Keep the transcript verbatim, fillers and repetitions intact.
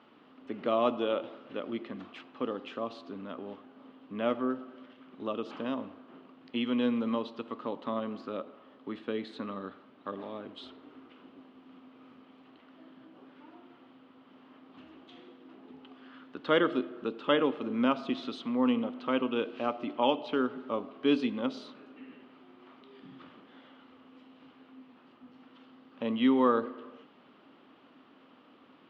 the God that, that we can tr- put our trust in, that will never let us down, even in the most difficult times that we face in our, our lives. The title, for the, the title for the message this morning, I've titled it, At the Altar of Busyness. And you are